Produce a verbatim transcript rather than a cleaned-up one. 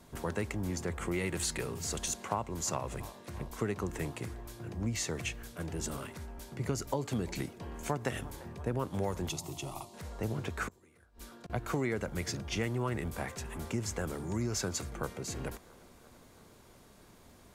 where they can use their creative skills such as problem solving and critical thinking and research and design. Because ultimately, for them, they want more than just a job. They want a career. A career that makes a genuine impact and gives them a real sense of purpose in their